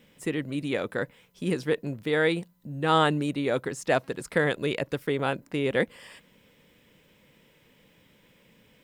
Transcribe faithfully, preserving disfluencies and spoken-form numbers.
considered mediocre. He has written very non-mediocre stuff that is currently at the Fremont Theater.